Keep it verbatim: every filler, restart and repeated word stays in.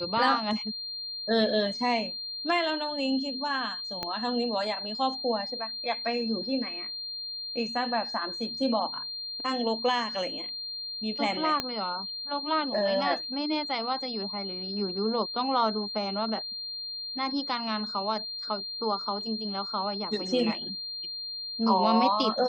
อยู่บ้าแล้วงอะไรเออเออใช่ไม่แล้วน้องนิ้งคิดว่าสมมติว่าถ้าน้องนิ้งบอกว่าอยากมีครอบครัวใช่ปะอยากไปอยู่ที่ไหนอ่ะอีกสักแบบสามสิบที่บอกอ่ะนั่งรกลากอะไรเงี้ยมีแพโลกลนไหมลากเลยเหรอโลกลากหนูไม่น่าเออไม่แน่ใจว่าจะอยู่ไทยหรืออยู่ยุโรปต้องรอดูแฟนว่าแบบหน้าที่การงานเขาอะเขาตัวเขาจริงๆแล้วเขาอะอยากอยู่ที่ไหนไปอยู่ไหนหอ๋อนูว่าไม่ติดเออ